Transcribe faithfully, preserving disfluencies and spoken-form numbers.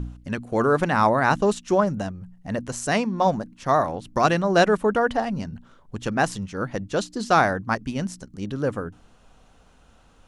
In a quarter of an hour Athos joined them, and at the same moment Charles brought in a letter for D'Artagnan, which a messenger had just desired might be instantly delivered.